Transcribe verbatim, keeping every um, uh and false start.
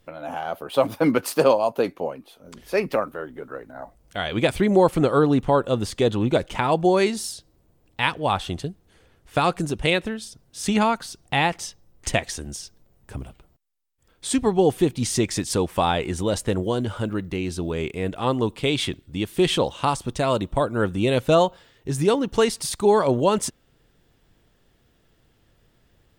and a half or something, but still, I'll take points. Saints aren't very good right now. All right, we got three more from the early part of the schedule. We got Cowboys at Washington, Falcons at Panthers, Seahawks at Texans coming up. Super Bowl fifty-six at SoFi is less than one hundred days away, and On Location, the official hospitality partner of the N F L, is the only place to score a once